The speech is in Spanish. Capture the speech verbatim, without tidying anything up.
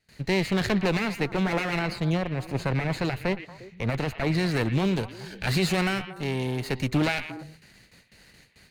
Es un ejemplo más de cómo alaban al Señor nuestros hermanos en la fe en otros países del mundo. Así suena, eh, se titula